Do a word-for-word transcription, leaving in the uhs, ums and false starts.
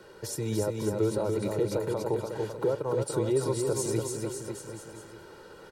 Sie hat diese bösartige Krebserkrankung, gehörte noch nicht zu Jesus, dass sie sich